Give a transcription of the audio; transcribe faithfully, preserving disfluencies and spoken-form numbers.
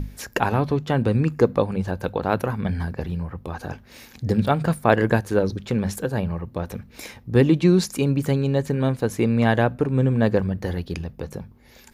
ቃላቶቿን በሚገባ ሁኔታ ተቆጣጥራ መናገር ይኖርባታል። ድምጿን ከፍ አድርጋ ትዕዛዞችን መስጠት አይኖርባትም። በልጅ ውስጥ የእምቢተኝነትን መንፈስ የሚያዳብር ምንም ነገር መደረግ የለበትም።